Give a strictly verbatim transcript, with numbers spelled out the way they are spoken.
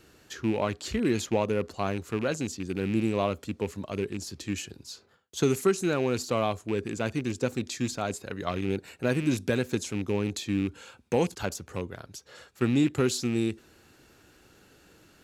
who are curious while they're applying for residencies, and they're meeting a lot of people from other institutions. So the first thing that I want to start off with is I think there's definitely two sides to every argument, and I think there's benefits from going to both types of programs. For me personally,